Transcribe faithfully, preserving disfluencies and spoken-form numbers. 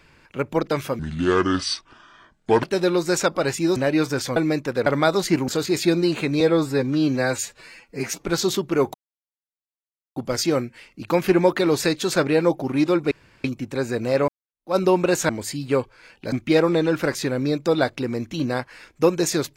Reportan familiares. Parte de los desaparecidos de Sonalmente de Armados y la Asociación de Ingenieros de Minas expresó su preocupación y confirmó que los hechos habrían ocurrido el veintitrés de enero, cuando hombres a Hermosillo la rompieron en el fraccionamiento La Clementina, donde se hospedaba